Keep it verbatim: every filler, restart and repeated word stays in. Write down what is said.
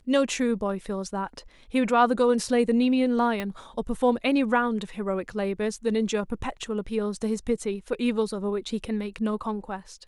No true boy feels that. He would rather go and slay the Nemean lion or perform any round of heroic labours than endure perpetual appeals to his pity for evils over which he can make no conquest.